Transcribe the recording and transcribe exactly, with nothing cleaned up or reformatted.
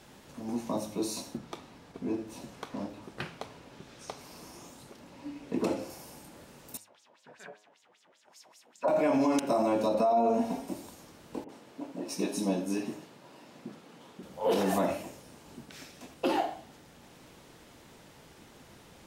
remove mass plus width and igual. D'après moi, on est en un total, avec ce que tu m'as dit, de vingt.